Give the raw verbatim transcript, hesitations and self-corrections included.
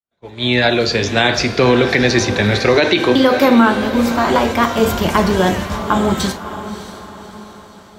Comida, los snacks y todo lo que necesita nuestro gatico. Y lo que más me gusta de Laika es que ayudan a muchos